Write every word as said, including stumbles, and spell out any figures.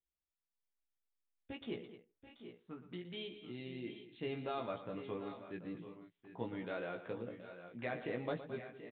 Peki, bir, bir e, şeyim daha var sana sormak istediğim konuyla alakalı. Gerçi en başta